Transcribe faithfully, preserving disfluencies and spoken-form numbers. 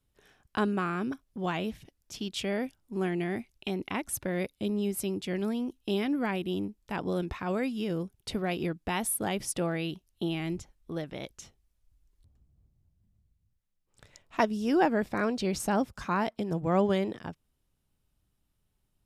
A mom, wife, teacher, learner, and expert in using journaling and writing that will empower you to write your best life story and live it. Have you ever found yourself caught in the whirlwind of